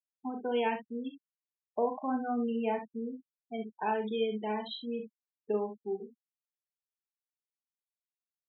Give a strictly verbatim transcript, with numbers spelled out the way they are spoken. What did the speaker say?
motoyaki, okonomiyaki, and agedashi tofu.